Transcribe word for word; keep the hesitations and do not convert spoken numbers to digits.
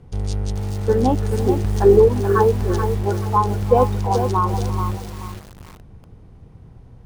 The next day, a lone hiker was found dead on Mount.